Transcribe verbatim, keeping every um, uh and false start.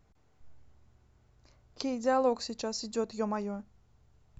кей диалог сейчас идет е мое